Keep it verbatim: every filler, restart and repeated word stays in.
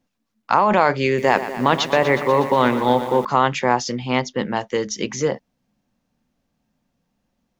I would argue that much better global and local contrast enhancement methods exist.